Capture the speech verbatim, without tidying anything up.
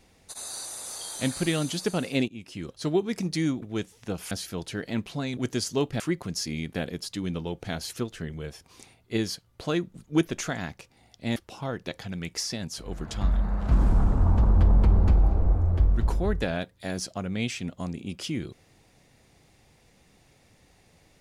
and put it on just about any E Q. So what we can do with the fast filter and playing with this low pass frequency that it's doing the low pass filtering with is play with the track and part that kind of makes sense over time. Record that as automation on the E Q.